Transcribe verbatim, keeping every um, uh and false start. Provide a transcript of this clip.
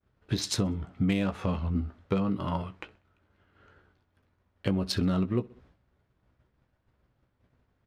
bis zum mehrfachen Burnout, emotionale Block